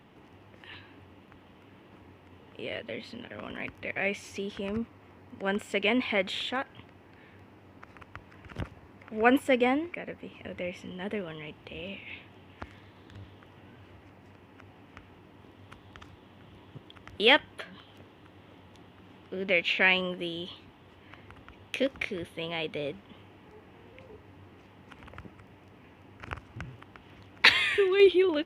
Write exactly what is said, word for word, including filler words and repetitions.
Yeah, there's another one right there. I see him. Once again, headshot. Once again. Gotta be. Oh, there's another one right there. Yep. Ooh, they're trying the cuckoo thing I did. The way he looked.